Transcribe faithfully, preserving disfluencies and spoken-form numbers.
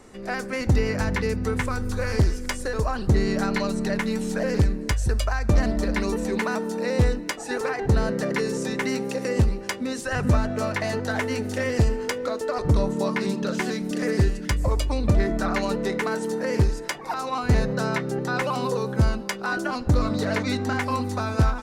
Every day I dey pray for grace. Say one day I must get the fame. Say back then they no feel my pain. See right now that they see the game. Me say I don't enter the game. Got talk up for industry gate. Open gate, I won't take my space. I won't enter, I won't open. I don't come here with my own power.